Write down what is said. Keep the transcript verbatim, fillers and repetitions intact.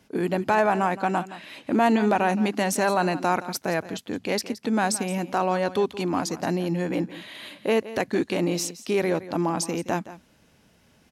yhden päivän aikana. Ja mä en ymmärrä, että miten sellainen tarkastaja pystyy keskittymään siihen taloon ja tutkimaan sitä niin hyvin, että kykenisi kirjoittamaan siitä